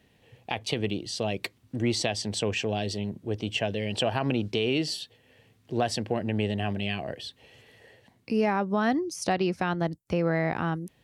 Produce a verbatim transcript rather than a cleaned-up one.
activities like recess and socializing with each other. And so how many days, less important to me than how many hours. Yeah, one study found that they were um,